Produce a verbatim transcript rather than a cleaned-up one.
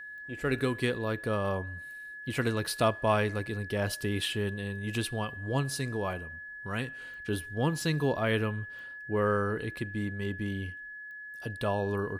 You try to go get like um, you try to like stop by like in a gas station, and you just want one single item, right? Just one single item where it could be maybe a dollar or